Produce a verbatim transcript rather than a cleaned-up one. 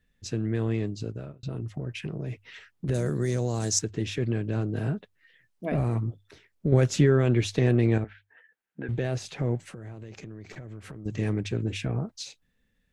and millions of those, unfortunately, that realize that they shouldn't have done that. Right. Um, what's your understanding of the best hope for how they can recover from the damage of the shots?